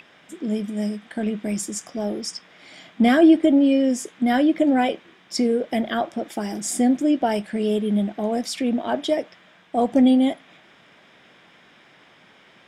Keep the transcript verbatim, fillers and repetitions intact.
leave the curly braces closed. Now you can use, now you can write to an output file simply by creating an OFStream object, opening it,